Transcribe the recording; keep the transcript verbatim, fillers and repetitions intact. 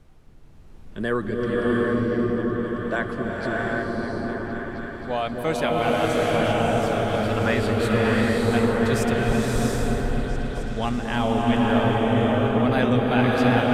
And they were good people. That crew too. Well, firstly, I'm glad that's the question. It's an amazing story, and just a one-hour window. When I look back to